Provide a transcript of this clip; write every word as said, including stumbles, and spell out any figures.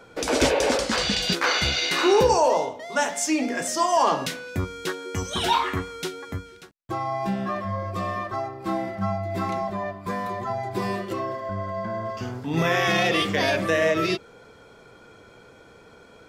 Cool! Let's sing a song! Yeah! Mary had a little